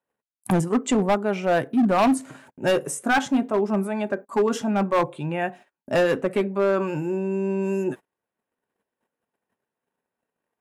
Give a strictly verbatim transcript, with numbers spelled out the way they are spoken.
Zwróćcie uwagę, że idąc, strasznie to urządzenie tak kołysze na boki, nie? Tak jakby